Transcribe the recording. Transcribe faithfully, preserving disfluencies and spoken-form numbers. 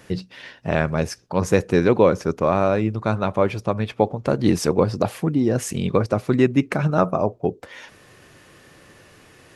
É, mas com certeza eu gosto. Eu tô aí no carnaval justamente por conta disso. Eu gosto da folia, assim, gosto da folia de carnaval, pô.